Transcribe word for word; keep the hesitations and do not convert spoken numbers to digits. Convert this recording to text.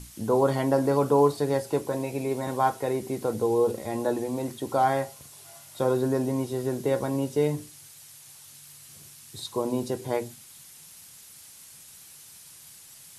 Door handle देखो, door से escape करने के लिए मैंने बात करी थी, तो डोर हैंडल भी मिल चुका है। चलो जल्दी जल्दी नीचे चलते हैं अपन नीचे, इसको नीचे फेंक